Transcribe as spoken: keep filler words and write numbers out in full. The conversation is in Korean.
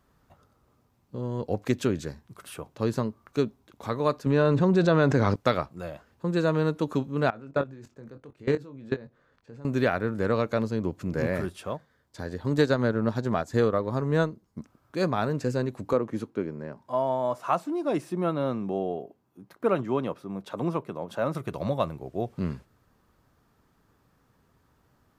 어, 없겠죠 이제. 그렇죠. 더 이상 그 과거 같으면 형제자매한테 갔다가 네. 형제자매는 또 그분의 아들 딸들이 있을 테니까 또 계속 이제 재산들이 아래로 내려갈 가능성이 높은데. 음, 그렇죠. 자 이제 형제자매로는 하지 마세요라고 하면 꽤 많은 재산이 국가로 귀속되겠네요. 어 사순위가 있으면은 뭐 특별한 유언이 없으면 자동스럽게 넘, 자연스럽게 넘어가는 거고. 음.